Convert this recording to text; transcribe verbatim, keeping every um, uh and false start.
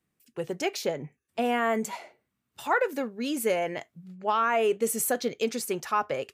with addiction. And part of the reason why this is such an interesting topic